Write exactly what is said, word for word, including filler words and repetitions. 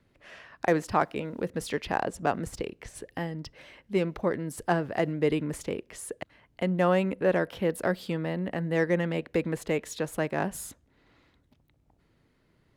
I was talking with Mister Chaz about mistakes and the importance of admitting mistakes and knowing that our kids are human and they're going to make big mistakes just like us.